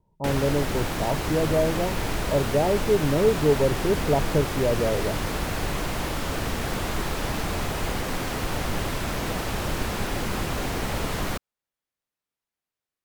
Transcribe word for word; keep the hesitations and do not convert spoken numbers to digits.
आंगनों को साफ किया जाएगा और गाय के नए गोबर से प्लास्टर किया जाएगा।